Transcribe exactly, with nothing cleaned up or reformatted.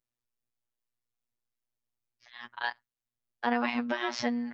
أ أنا باحبها عشان